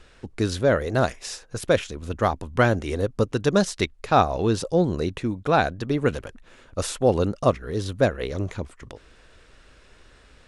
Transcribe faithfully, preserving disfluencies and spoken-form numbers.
Milk is very nice, especially with a drop of brandy in it, but the domestic cow is only too glad to be rid of it. A swollen udder is very uncomfortable.